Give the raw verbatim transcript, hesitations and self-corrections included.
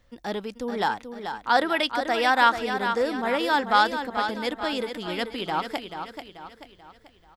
அறிவித்துள்ளார். அறுவடைக்கு தயாராக இருந்து மழையால் பாதிக்கப்பட்ட நெற்பயிருக்கு இழப்பீடாக